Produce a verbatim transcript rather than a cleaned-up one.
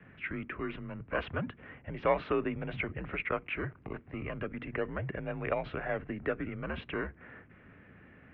Industry, Tourism, and Investment, and he's also the Minister of Infrastructure with the N W T government. And then we also have the Deputy Minister